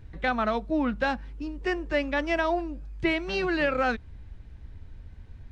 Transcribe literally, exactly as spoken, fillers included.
cámara oculta intenta engañar a un temible radio.